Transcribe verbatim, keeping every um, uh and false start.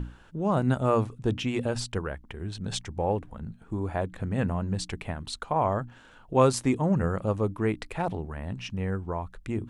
One of the G S directors, Mister Baldwin, who had come in on Mister Camp's car, was the owner of a great cattle ranch near Rock Butte.